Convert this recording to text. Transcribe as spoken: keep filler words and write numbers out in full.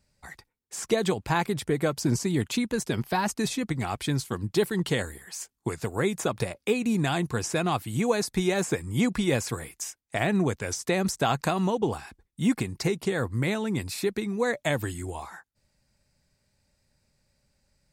Schedule package pickups and see your cheapest and fastest shipping options from different carriers, with rates up to eighty-nine percent off U S P S and U P S rates. And with the Stamps dot com mobile app, you can take care of mailing and shipping wherever you are.